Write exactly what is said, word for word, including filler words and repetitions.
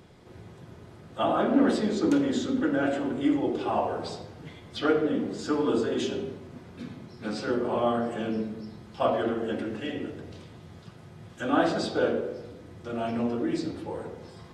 Uh, I've never seen so many supernatural evil powers threatening civilization as there are in popular entertainment. And I suspect that I know the reason for it.